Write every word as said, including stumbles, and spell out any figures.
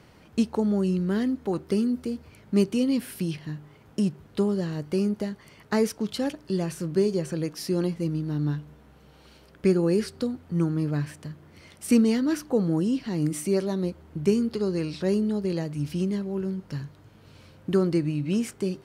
y como imán potente me tiene fija y toda atenta a escuchar las bellas lecciones de mi mamá. Pero esto no me basta. Si me amas como hija, enciérrame dentro del reino de la divina voluntad, donde viviste